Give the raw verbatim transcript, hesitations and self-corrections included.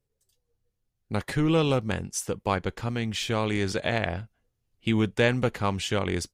Nakula laments that by becoming Shalia's heir, he would then become Shalia's